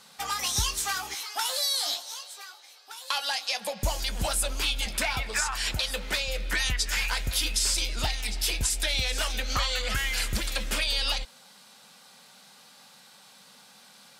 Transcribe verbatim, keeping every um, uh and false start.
All I ever wanted was a million dollars in the bad bitch. I kick shit like a kickstand. I'm the man with the plan like.